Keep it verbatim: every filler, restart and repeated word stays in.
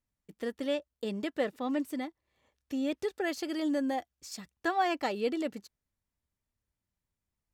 ചിത്രത്തിലെ എൻറെ പെർഫോമൻസിന് തിയേറ്റർ പ്രേക്ഷകരിൽ നിന്ന് ശക്തമായ കയ്യടി ലഭിച്ചു.